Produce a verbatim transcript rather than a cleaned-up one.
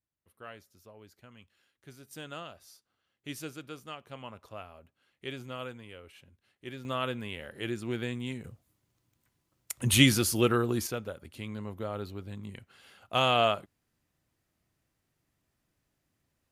of Christ is always coming because it's in us. He says it does not come on a cloud. It is not in the ocean. It is not in the air. It is within you. And Jesus literally said that. The kingdom of God is within you. Uh,